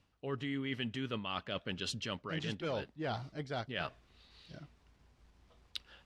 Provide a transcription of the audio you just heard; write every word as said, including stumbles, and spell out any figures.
Or do you even do the mock-up and just jump right just into build. it? Yeah, exactly. Yeah. Yeah.